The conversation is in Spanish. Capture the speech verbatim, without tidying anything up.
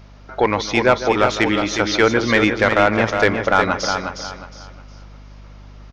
conocida por las civilizaciones mediterráneas tempranas.